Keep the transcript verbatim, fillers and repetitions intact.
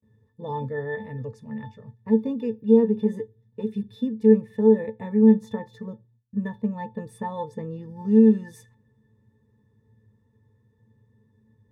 longer and looks more natural. I think, it, yeah, because if you keep doing filler, everyone starts to look nothing like themselves, and you lose